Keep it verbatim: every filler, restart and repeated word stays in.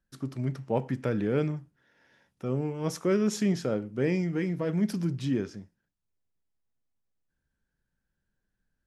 escuto muito pop italiano. Então, umas coisas assim, sabe? Bem, bem, vai muito do dia, assim.